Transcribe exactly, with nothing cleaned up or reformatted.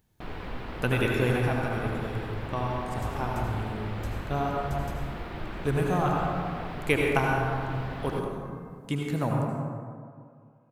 ตอนเด็กๆเคยนะครับตอนเด็กๆก็สารภาพก็หรือไม่ก็เก็บตังค์อดกินขนม